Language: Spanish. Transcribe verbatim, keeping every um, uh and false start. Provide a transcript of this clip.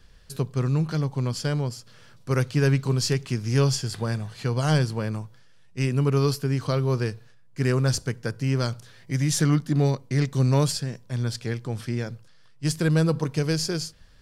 esto, pero nunca lo conocemos. Pero aquí David conocía que Dios es bueno, Jehová es bueno. Y número dos, te dijo algo de creó una expectativa. Y dice el último, Él conoce en los que Él confía. Y es tremendo porque a veces